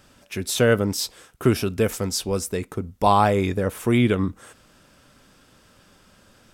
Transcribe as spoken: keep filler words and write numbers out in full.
Richard's servants' crucial difference was they could buy their freedom.